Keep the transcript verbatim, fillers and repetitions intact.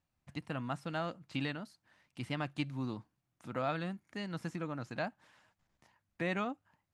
artistas de los más sonados chilenos, que se llama Kid Voodoo. Probablemente, no sé si lo conocerá, pero